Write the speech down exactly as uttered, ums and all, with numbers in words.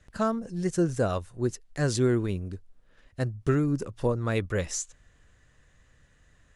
Come, little dove with azure wing, and brood upon my breast.